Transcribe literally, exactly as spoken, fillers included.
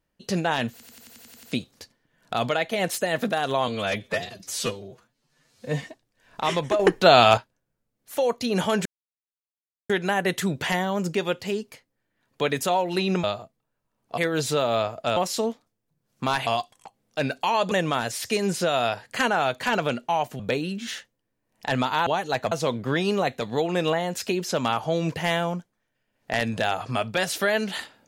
to nine feet. Uh, but I can't stand for that long like that, so... I'm about, uh, one thousand four hundred ninety-two pounds, give or take. But it's all lean. Uh, here's, uh, a muscle. My, uh, an auburn, and my skin's, uh, kind of, kind of an awful beige. And my eyes white like a eyes are green like the rolling landscapes of my hometown. And, uh, my best friend,